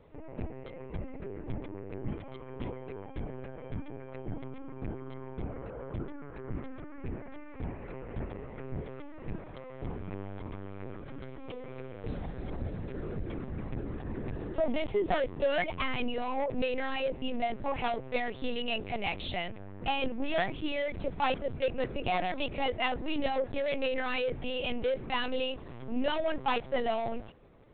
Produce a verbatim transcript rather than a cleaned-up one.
So this is our third annual Manor I S D Mental Health Fair Healing and Connection. And we are here to fight the stigma together because, as we know, here in Manor I S D, in this family, no one fights alone.